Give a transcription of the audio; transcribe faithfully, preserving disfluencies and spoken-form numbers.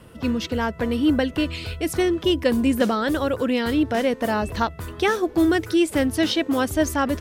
की मुश्किलात पर नहीं बल्कि इस फिल्म की गंदी ज़बान और उरियानी पर एतराज़ था। क्या हुकूमत की सेंसरशिप मुअस्सर साबित